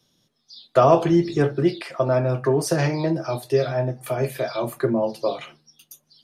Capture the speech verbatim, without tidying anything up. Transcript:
Da blieb ihr Blick an einer Rose hängen, auf der eine Pfeife aufgemalt war.